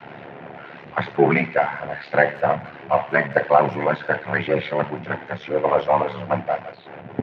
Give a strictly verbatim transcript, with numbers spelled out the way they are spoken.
Es publica, en extracte, el plec de clàusules que regeixen la contractació de les zones esmentades.